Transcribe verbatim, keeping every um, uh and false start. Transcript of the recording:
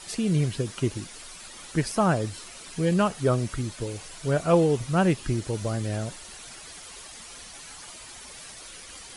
seen him, said Kitty. Besides, we're not young people. We're old, married people by now.